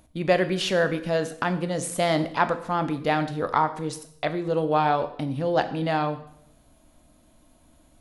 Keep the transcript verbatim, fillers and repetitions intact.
You better be sure, because I'm going to send Abercrombie down to your office every little while and he'll let me know.